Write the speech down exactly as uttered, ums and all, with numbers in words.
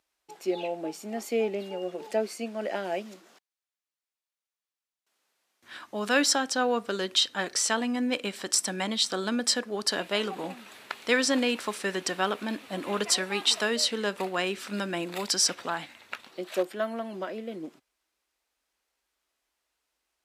Chia mô mày xin nó xe lên nhau hộp trao xin ngó lại ai. Although Satawa Village are excelling in their efforts to manage the limited water available, there is a need for further development in order to reach those who live away from the main water supply.